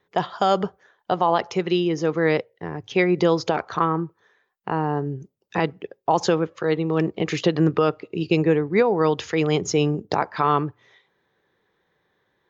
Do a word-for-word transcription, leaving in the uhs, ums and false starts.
the hub of all activity is over at uh, carrie dills dot com. Um, I'd also, for anyone interested in the book, you can go to real world freelancing dot com.